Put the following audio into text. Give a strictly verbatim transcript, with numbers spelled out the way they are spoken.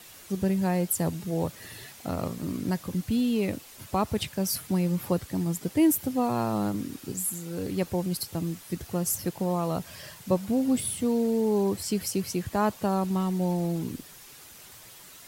зберігається, або на компі, папочка з моїми фотками з дитинства. З, я повністю там відкласифікувала бабусю, всіх-всіх-всіх, тата, маму,